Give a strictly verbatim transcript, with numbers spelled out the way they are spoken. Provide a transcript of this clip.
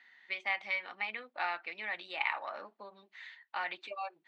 Visa thêm ở mấy nước, ờ, kiểu như là, đi dạo ở phương ờ, đi chơi.